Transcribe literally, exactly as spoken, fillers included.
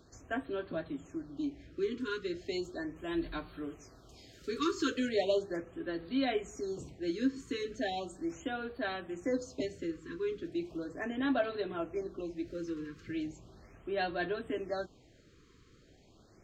That's not what it should be. We need to have a phased and planned approach. We also do realize that the D I Cs, the youth centers, the shelters, the safe spaces are going to be closed. And a number of them have been closed because of the freeze. We have adults and girls